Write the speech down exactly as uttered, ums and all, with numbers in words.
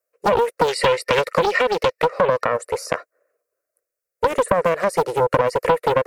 ja yhteisöistä, jotka oli hävitetty holokaustissa. Yhdysvaltain hasidijuutalaiset ryhtyivät